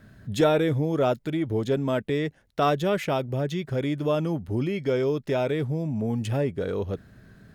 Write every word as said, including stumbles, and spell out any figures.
જ્યારે હું રાત્રિભોજન માટે તાજા શાકભાજી ખરીદવાનું ભૂલી ગયો ત્યારે હું મૂંઝાઈ ગયો હતો.